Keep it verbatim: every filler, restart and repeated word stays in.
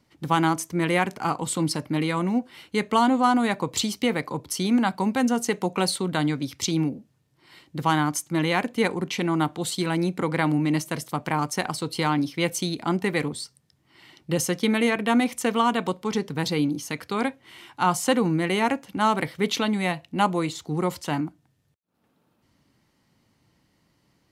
dvanáct miliard a osm set milionů je plánováno jako příspěvek obcím na kompenzaci poklesu daňových příjmů. dvanáct miliard je určeno na posílení programu Ministerstva práce a sociálních věcí Antivirus. deseti miliardami chce vláda podpořit veřejný sektor a sedm miliard návrh vyčleňuje na boj s kůrovcem.